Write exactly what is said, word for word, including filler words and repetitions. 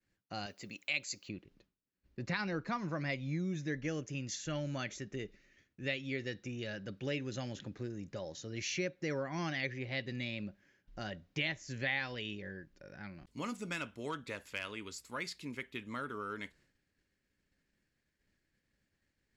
uh, to be executed. The town they were coming from had used their guillotines so much that the that year that the uh, the blade was almost completely dull. So the ship they were on actually had the name uh, Death's Valley, or I don't know. One of the men aboard Death Valley was thrice convicted murderer and